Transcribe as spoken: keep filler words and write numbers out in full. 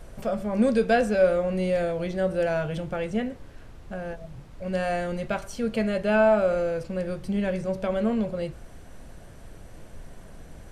Enfin, enfin nous, de base, euh, on est euh, originaire de la région parisienne. Euh, on a, on est parti au Canada euh, parce qu'on avait obtenu la résidence permanente, donc on a